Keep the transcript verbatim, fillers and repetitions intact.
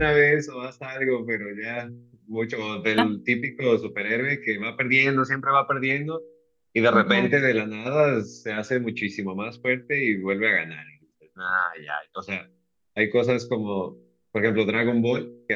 una vez o haz algo, pero ya mucho del típico superhéroe que va perdiendo, siempre va perdiendo, y de Ujú. repente de la nada se hace muchísimo más fuerte y vuelve a ganar. Y dices, ah, ya. O sea, hay cosas como, por ejemplo, Dragon Ball, que